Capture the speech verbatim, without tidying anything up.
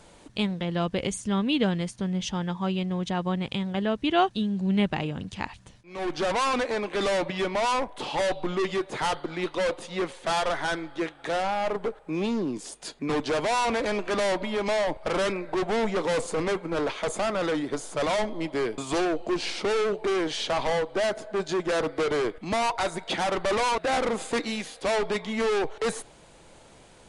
انقلاب اسلامی دانست و نشانه‌های نوجوان انقلابی را اینگونه بیان کرد. نوجوان انقلابی ما تابلوی تبلیغاتی فرهنگ غرب نیست. نوجوان انقلابی ما رنگ و بوی قاسم ابن الحسن علیه السلام میده، ذوق و شوق شهادت به جگر داره. ما از کربلا درس ایستادگی و است